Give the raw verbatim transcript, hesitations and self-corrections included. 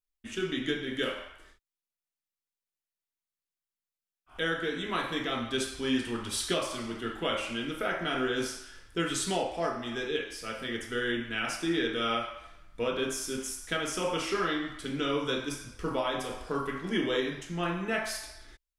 You should be good to go. Erica, you might think I'm displeased or disgusted with your question, and the fact of the matter is, there's a small part of me that is. I think it's very nasty, it, uh, but it's, it's kind of self-assuring to know that this provides a perfect leeway into my next